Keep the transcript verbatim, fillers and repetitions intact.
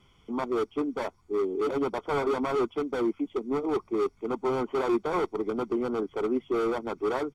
más de ochenta, eh, el año pasado había más de ochenta edificios nuevos que, que no podían ser habitados porque no tenían el servicio de gas natural.